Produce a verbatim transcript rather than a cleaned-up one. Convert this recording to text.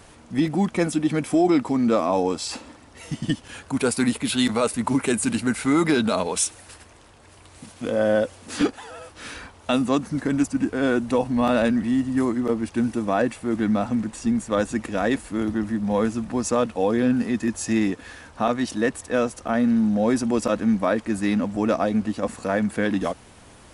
Wie gut kennst du dich mit Vogelkunde aus? Gut, dass du nicht geschrieben hast, wie gut kennst du dich mit Vögeln aus? Äh, ansonsten könntest du äh, doch mal ein Video über bestimmte Waldvögel machen, beziehungsweise Greifvögel wie Mäusebussard, Eulen et cetera. Habe ich letzt erst einen Mäusebussard im Wald gesehen, obwohl er eigentlich auf freiem Felde jagt.